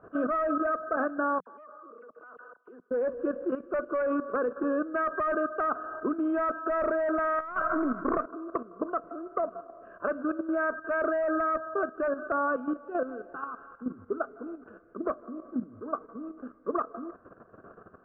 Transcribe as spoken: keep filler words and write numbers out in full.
हो या पहना इसे किसी को कोई फर्क न पड़ता। दुनिया करेला दुनिया करेला तो चलता ही चलता।